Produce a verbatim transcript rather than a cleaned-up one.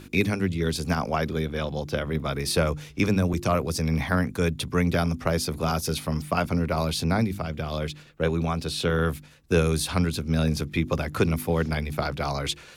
eight hundred years is not widely available to everybody. So even though we thought it was an inherent good to bring down the price of glasses from five hundred dollars to ninety-five dollars, right, we want to serve those hundreds of millions of people that couldn't afford ninety-five dollars.